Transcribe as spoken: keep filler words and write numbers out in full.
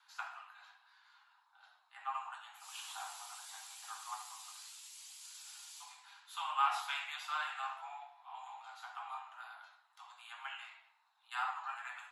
stanno che eh, e non la guadagniamo susah makanya jangan terlalu terus so last five years la எல்லாருக்கும் அவங்க சட்டமன்ற தொகுதி MLA யார் பண்றாங்க